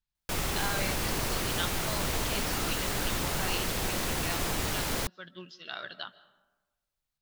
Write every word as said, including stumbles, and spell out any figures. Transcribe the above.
A veces cocinamos queso y le ponemos ahí y se queda una cosa súper dulce, la verdad.